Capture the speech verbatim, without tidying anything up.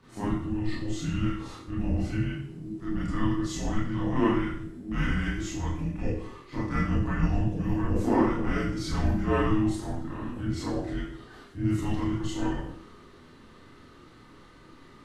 Poi ci consigli i nuovo fili per mettere alle persone di lavorare bene e soprattutto ci attende un periodo in cui dovremo fare eventi sia mondiali dello stato, quindi siamo anche in difficoltà di questo lato.